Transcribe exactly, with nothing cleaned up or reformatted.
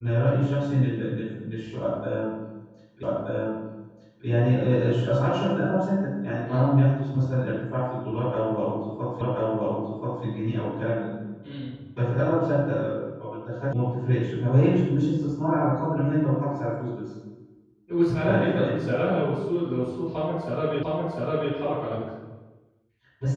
أنا رأيي الشخصي إن ال إن الف إن الشقق آآ آآ يعني آآ الش أسعار الشقق في الأغلب ثابتة، يعني ما لم يحدث مثلًا ارتفاع في الدولار أو أو انخفاض في أو أو انخفاض في الجنيه أو الكلام ده، إمم. ففي الأغلب ثابتة ما بتدخّلش وما بتفرقش، فهي مش مش استثمار على قدر ما هي أنت بتحافظ على فلوس بس. ف وسعرها بيبقى فأنت سعرها لو السوق لو السوق اتحرك سعرها بيتحرك سعرها بيتحرك على فكرة. بس